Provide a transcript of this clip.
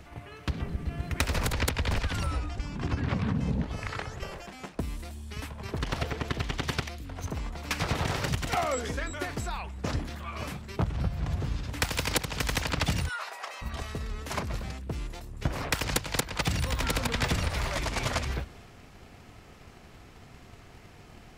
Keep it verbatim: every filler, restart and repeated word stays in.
Semtex out!